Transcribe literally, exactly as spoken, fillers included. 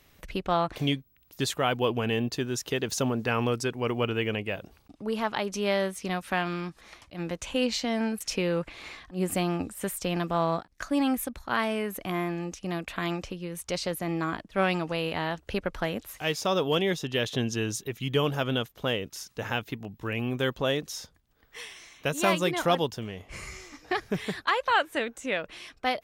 people. Can you describe what went into this kit? If someone downloads it, what what are they going to get? We have ideas, you know, from invitations to using sustainable cleaning supplies and, you know, trying to use dishes and not throwing away uh, paper plates. I saw that one of your suggestions is if you don't have enough plates, to have people bring their plates. That sounds yeah, like know, trouble uh, to me. I thought so, too. But